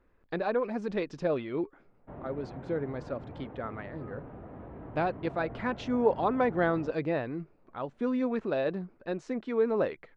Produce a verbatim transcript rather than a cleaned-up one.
And I don't hesitate to tell you, I was exerting myself to keep down my anger, that if I catch you on my grounds again, I'll fill you with lead and sink you in the lake.